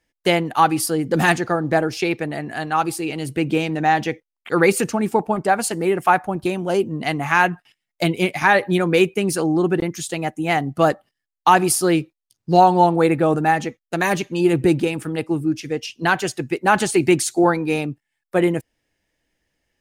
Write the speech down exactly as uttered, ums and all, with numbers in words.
then obviously the Magic are in better shape. And, and, and obviously in his big game, the Magic erased a twenty-four point deficit, made it a five point game late, and, and had, and it had, you know, made things a little bit interesting at the end. But obviously long, long way to go. The Magic, the Magic need a big game from Nikola Vucevic, not just a bit, not just a big scoring game, but in a